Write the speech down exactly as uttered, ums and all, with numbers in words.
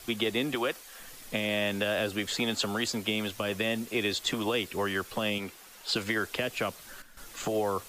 we get into it. And uh, as we've seen in some recent games, by then it is too late, or you're playing severe catch-up for